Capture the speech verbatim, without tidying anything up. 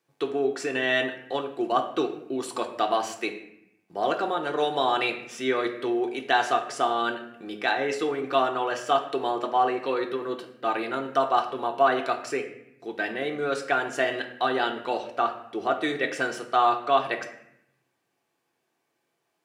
Ulottuvuuksineen on kuvattu uskottavasti. Valkaman romaani sijoittuu Itä-Saksaan, mikä ei suinkaan ole sattumalta valikoitunut tarinan tapahtumapaikaksi, kuten ei myöskään sen ajankohta tuhatyhdeksänsataakahdeksankymmentä.